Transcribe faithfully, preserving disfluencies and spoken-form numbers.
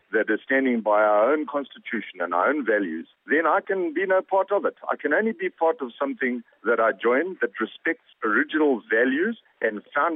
that is standing by our own constitution and our own values, then I can be no part of it. I can only be part of something that I join that respects original values and found